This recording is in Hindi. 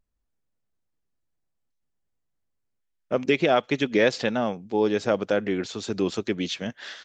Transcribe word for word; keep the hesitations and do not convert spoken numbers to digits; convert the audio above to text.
अब देखिए आपके जो गेस्ट है ना, वो जैसे आप बता डेढ़ सौ से दो सौ के बीच में,